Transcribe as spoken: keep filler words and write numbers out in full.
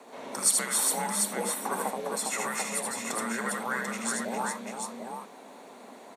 This makes most most critical situations with dynamic ranges more.